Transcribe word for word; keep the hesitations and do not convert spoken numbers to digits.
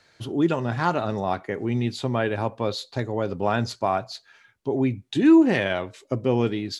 We don't know how to unlock it. We need somebody to help us take away the blind spots, but we do have abilities